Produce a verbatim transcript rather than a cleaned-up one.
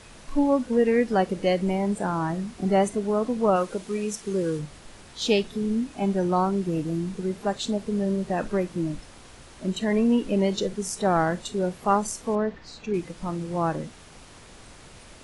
Pool glittered like a dead man's eye, and as the world awoke a breeze blew, shaking and elongating the reflection of the moon without breaking it, and turning the image of the star to a phosphoric streak upon the water.